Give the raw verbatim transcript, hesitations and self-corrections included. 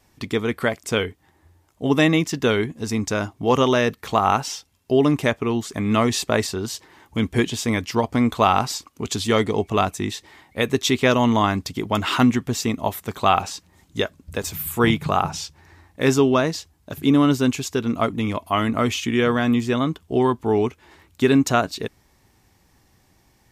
to give it a crack too. All they need to do is enter What a Lad class, all in capitals and no spaces, when purchasing a drop-in class, which is yoga or Pilates, at the checkout online to get one hundred percent off the class. Yep, that's a free class. As always, if anyone is interested in opening your own O Studio around New Zealand or abroad, get in touch at